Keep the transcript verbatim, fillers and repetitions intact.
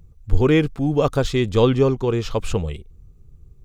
ভোরের পুব আকাশে জ্বলজ্বল করে সবসময়ই